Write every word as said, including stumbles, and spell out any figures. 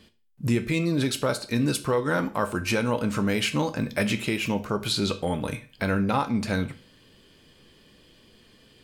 The opinions expressed in this program are for general informational and educational purposes only and are not intended